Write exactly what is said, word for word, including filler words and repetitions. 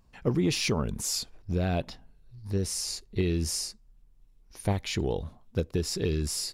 a reassurance that this is factual, that this is